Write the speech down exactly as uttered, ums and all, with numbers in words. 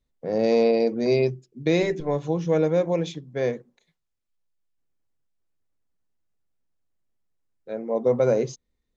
آه بيت بيت ما فيهوش ولا باب ولا شباك. الموضوع بدأ يس